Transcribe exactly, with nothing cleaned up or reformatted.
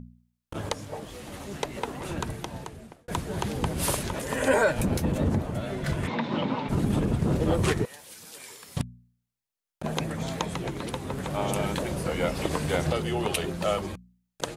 Uh, I think so, yeah. Yeah, no, the oily. Um,